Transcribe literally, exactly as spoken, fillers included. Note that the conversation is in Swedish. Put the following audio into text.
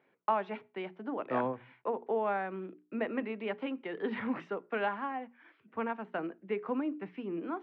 Ja, jätte, jättedåliga. Ja. Och, och, men, men det är det jag tänker i också på det här, på den här festen. Det kommer inte finnas